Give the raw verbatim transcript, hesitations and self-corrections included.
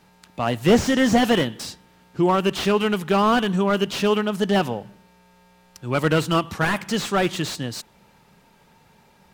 By this it is evident who are the children of God and who are the children of the devil. Whoever does not practice righteousness